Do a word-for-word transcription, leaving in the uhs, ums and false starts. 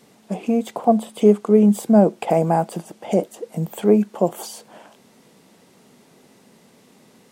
A huge quantity of green smoke came out of the pit in three puffs.